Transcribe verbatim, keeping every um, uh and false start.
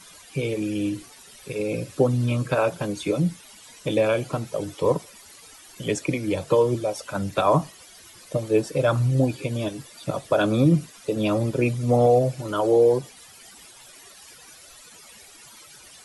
él eh, ponía en cada canción. Él era el cantautor, él escribía todo y las cantaba, entonces era muy genial. O sea, para mí tenía un ritmo, una voz